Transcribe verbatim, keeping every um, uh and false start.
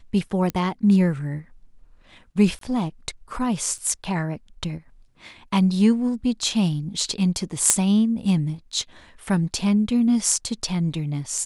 before that mirror. Reflect Christ's character, and you will be changed into the same image from tenderness to tenderness,